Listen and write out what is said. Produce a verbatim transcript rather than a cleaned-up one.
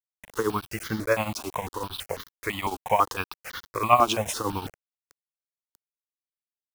play with different bands and composed for trio, quartet, a large ensemble.